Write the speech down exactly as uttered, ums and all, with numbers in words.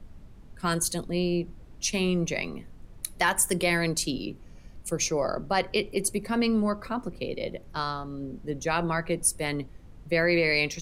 constantly changing. That's the guarantee for sure. But it, it's becoming more complicated. Um, the job market's been very, very interesting.